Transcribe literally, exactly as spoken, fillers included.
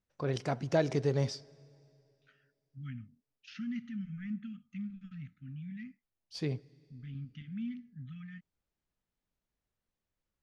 con el capital que tenés. Bueno, yo en este momento tengo disponible Sí. veinte mil dólares